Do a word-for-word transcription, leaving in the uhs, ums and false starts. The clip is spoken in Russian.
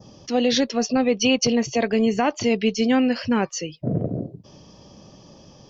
лежит в основе деятельности Организации Объединенных Наций.